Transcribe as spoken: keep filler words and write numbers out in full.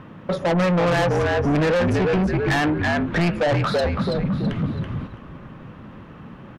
was formerly known as Mineral City and, and Pre-Fox.